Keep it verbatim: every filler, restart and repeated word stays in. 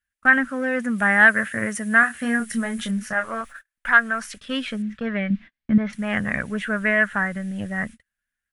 Chroniclers and biographers have not failed to mention several prognostications given in this manner, which were verified in the event.